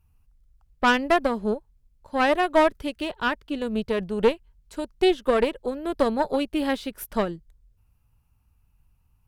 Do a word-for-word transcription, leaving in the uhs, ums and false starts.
পাণ্ডাদহ খয়রাগড় থেকে আট কিলোমিটার দূরে ছত্তিশগড়ের অন্যতম ঐতিহাসিক স্থল।